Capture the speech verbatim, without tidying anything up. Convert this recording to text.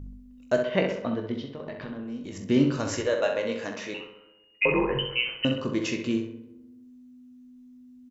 A tax on the digital economy is being considered by many countries, although it could be tricky.